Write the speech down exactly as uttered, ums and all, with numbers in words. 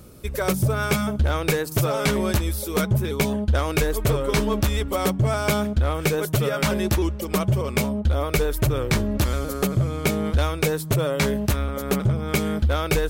Ikasa, down the story when you saw a tail, down the story, come be papa, down the story, money go to my tono, down the story, uh, uh, down the story, uh, uh, down the